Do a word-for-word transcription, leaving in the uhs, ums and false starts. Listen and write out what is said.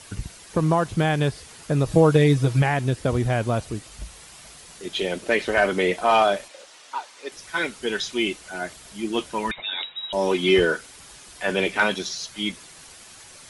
from March Madness and the four days of madness that we've had last week. Hey, Jim. Thanks for having me. Uh, it's kind of bittersweet. Uh, you look forward to all year, and then it kind of just speed